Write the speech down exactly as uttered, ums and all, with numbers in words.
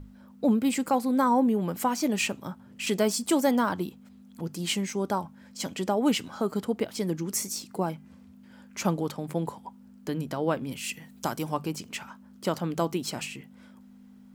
我们必须告诉娜奥米我们发现了什么，史黛西就在那里。我低声说道，想知道为什么赫克托表现得如此奇怪。穿过通风口，等你到外面时，打电话给警察，叫他们到地下室。